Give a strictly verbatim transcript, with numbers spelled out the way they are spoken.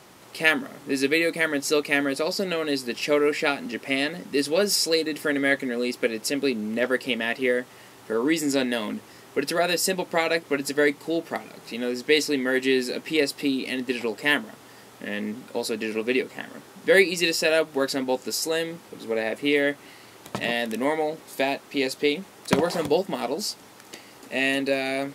camera. This is a video camera and still camera. It's also known as the Chodo Shot in Japan. This was slated for an American release, but it simply never came out here for reasons unknown. But it's a rather simple product, but it's a very cool product. You know, this basically merges a P S P and a digital camera, and also a digital video camera. Very easy to set up, works on both the Slim, which is what I have here, and the normal, fat P S P. So it works on both models, and uh,